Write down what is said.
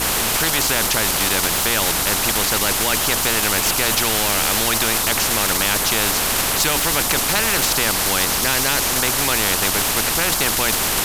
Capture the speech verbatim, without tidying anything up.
Previously, I've tried to do them and failed, and people said, like, well, I can't fit it in my schedule, or I'm only doing X amount of matches. So from a competitive standpoint, not not making money or anything, but from a competitive standpoint,